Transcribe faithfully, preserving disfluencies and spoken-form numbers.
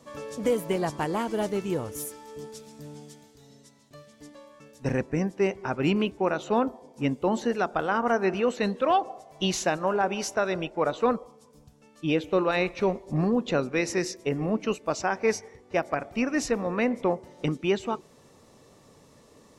Desde la palabra de Dios. De repente abrí mi corazón y entonces la palabra de Dios entró y sanó la vista de mi corazón. Y esto lo ha hecho muchas veces en muchos pasajes, que a partir de ese momento empiezo a